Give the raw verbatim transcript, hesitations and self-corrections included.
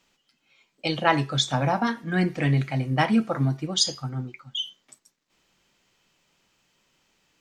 El Rally Costa Brava no entró en el calendario por motivos económicos.